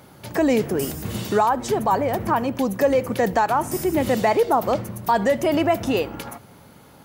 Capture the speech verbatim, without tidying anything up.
කළ යුතුයි. රාජ්‍ය බලය තනි පුද්ගලයෙකුට දරා සිටින්නට බැරි බව අද ටෙලිවැකියෙන්.